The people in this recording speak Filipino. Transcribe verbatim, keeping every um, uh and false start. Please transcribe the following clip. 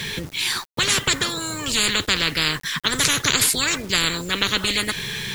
Wala pa daw yelo talaga. Ang nakaka-afford lang na makabila ng